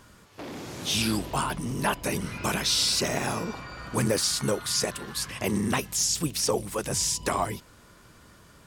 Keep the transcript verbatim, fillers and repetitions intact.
You are nothing but a shell. When the snow settles and night sweeps over the starry